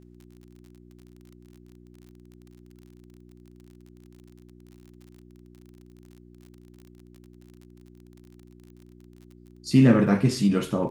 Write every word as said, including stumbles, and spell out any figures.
Sí, la verdad que sí, lo he estado